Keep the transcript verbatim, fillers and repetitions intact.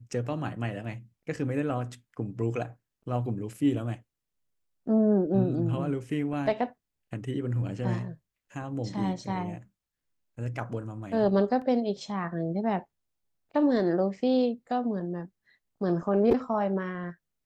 เจอเป้าหมายใหม่แล้วไงก็คือไม่ได้รอกลุ่มบรูคละรอกลุ่มลูฟี่แล้วไงอืมอือืมมอืเพมราะว่าลูฟี่วาดแต่ก็แผนที่บนหัวใช่ไหมอ่าห้ามหม่งใช่อีกอะไรใช่เงี้ยแล้วจะกลับวนมาใหม่เออมันก็เป็นอีกฉากหนึ่งที่แบบก็เหมือนลูฟี่ก็เหมือนแบบเหมือนคนที่คอยมา